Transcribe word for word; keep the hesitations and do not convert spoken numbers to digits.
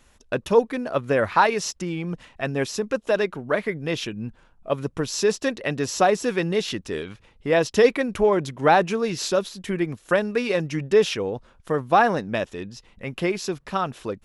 a token of their high esteem and their sympathetic recognition of the persistent and decisive initiative he has taken towards gradually substituting friendly and judicial for violent methods in case of conflict